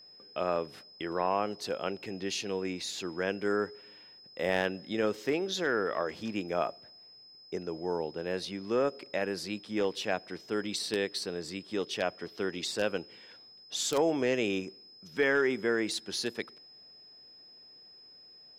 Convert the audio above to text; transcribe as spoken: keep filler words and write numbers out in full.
of Iran to unconditionally surrender. And, you know, things are, are heating up in the world. And as you look at Ezekiel chapter thirty-six and Ezekiel chapter thirty-seven, so many very, very specific